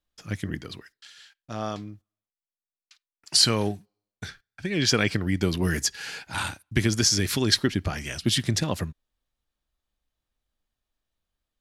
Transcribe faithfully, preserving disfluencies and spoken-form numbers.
I can read those words. Um, so I think I just said I can read those words uh, because this is a fully scripted podcast, but you can tell from